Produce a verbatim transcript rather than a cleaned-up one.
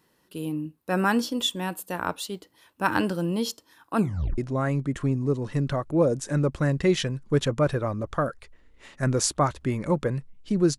gehen. Bei manchen schmerzt der Abschied, bei anderen nicht und lying between Little Hintock Woods and the plantation which abutted on the park, and the spot being open, he was